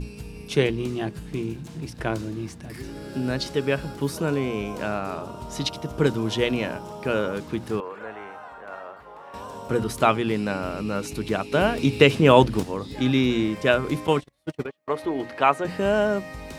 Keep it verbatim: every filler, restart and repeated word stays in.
чели някакви изказвания и статии. Значи те бяха пуснали а, всичките предложения, къ, които нали, а, предоставили на, на студията и техния отговор. Или тя и в повечето случаи беше просто отказаха,